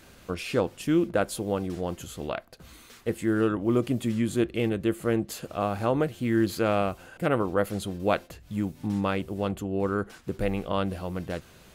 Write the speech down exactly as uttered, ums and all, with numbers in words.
or shell two, that's the one you want to select. If you're looking to use it in a different uh, helmet, here's uh, kind of a reference of what you might want to order depending on the helmet that